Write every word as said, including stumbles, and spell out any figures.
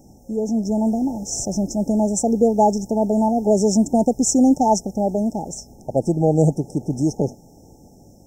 E hoje em dia não dá mais. A gente não tem mais essa liberdade de tomar banho na lagoa. Às vezes a gente põe até piscina em casa para tomar banho em casa. A partir do momento que tu diz para